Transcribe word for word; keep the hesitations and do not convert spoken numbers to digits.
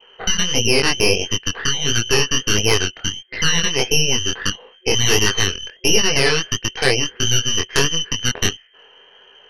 Laboratory determines the focus of the laboratory, creating a hole in the truth, on the other hand, all allows it to pass and is in the presence of the truth.